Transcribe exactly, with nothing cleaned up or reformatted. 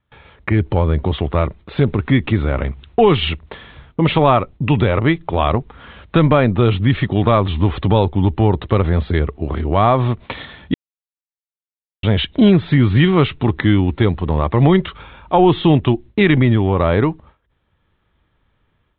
que podem consultar sempre que quiserem. Hoje vamos falar do derby, claro, também das dificuldades do Futebol Clube do Porto para vencer o Rio Ave, imagens incisivas, porque o tempo não dá para muito, ao assunto Hermínio Loureiro,